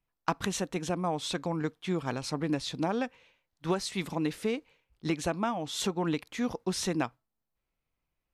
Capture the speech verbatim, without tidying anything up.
Après cet examen en seconde lecture à l'Assemblée nationale, doit suivre en effet l'examen en seconde lecture au Sénat.